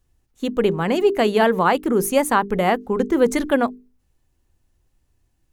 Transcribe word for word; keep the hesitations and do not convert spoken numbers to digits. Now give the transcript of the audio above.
இப்படி மனைவி கையால் வாய்க்கு ருசியா சாப்பிட குடுத்து வச்சிருக்கணும்.